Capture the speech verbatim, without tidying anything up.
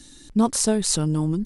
Not so, Sir Norman.